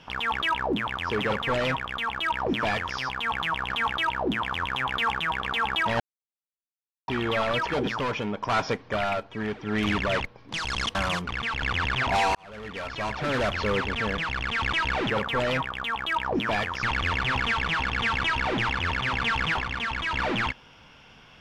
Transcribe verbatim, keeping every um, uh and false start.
So you gotta play effects. And to uh, let's go distortion, the classic uh, three oh three like sound. Ah, oh, there we go. So I'll turn it up so we can hear it. You gotta play effects.